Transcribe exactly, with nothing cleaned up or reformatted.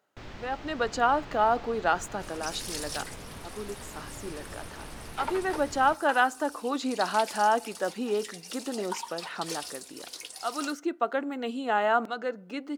मैं अपने बचाव का कोई रास्ता तलाशने लगा। अबुल एक साहसी लड़का था। अभी वह बचाव का रास्ता खोज ही रहा था कि तभी एक गिद्ध ने उस पर हमला कर दिया। अबुल उसकी पकड़ में नहीं आया, मगर गिद्ध